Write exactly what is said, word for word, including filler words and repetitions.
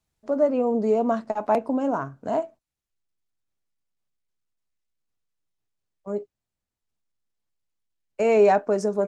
Poderia um dia marcar para ir comer lá, né? Oi. Ei, ah, pois eu vou